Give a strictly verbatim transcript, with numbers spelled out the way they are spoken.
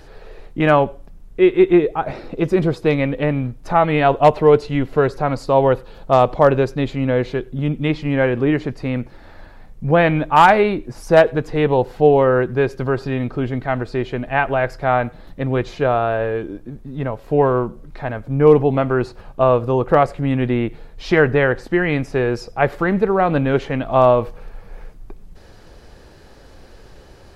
you know, it, it, it, it's interesting. And, and Tommy, I'll, I'll throw it to you first. Thomas Stallworth, uh, part of this Nation United, Nation United leadership team. When I set the table for this diversity and inclusion conversation at LaxCon, in which uh, you know four kind of notable members of the lacrosse community shared their experiences, I framed it around the notion of